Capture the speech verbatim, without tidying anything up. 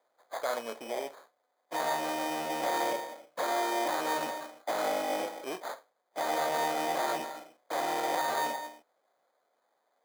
Starting with the eighth. Oops.